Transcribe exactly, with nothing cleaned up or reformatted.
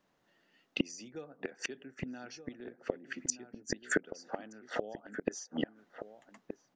Die Sieger der Viertelfinalspiele qualifizierten sich für das Final Four in Izmir.